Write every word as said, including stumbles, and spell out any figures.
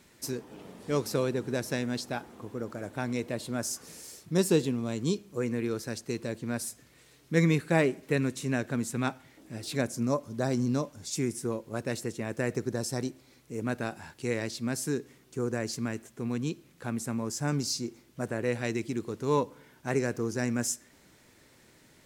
ようこそおいでくださいました。心から歓迎いたします。メッセージの前にお祈りをさせていただきます。恵み深い天の父なる神様、しがつのだいにの手術を私たちに与えてくださり、また敬愛します兄弟姉妹とともに神様を賛美し、また礼拝できることをありがとうございます。